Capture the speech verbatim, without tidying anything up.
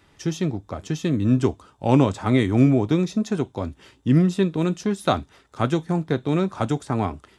출신 국가, 출신 민족, 언어, 장애, 용모 등 신체 조건, 임신 또는 출산, 가족 형태 또는 가족 상황,